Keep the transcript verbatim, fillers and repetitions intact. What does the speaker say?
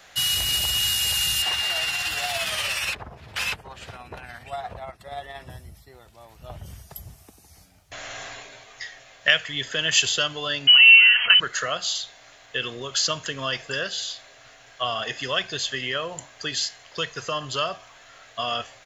Flush down there. Flat darts right in, and you can see where it blows up. After you finish assembling the truss, it'll look something like this. Uh, if you like this video, please click the thumbs up. Uh,